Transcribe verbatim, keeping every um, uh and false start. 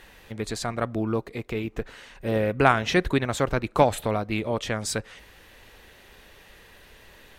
invece Sandra Bullock e Kate eh, Blanchett, quindi una sorta di costola di Ocean's